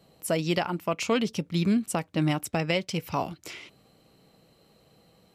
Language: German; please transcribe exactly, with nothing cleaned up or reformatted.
sei jede Antwort schuldig geblieben, sagte Merz bei Welt T V.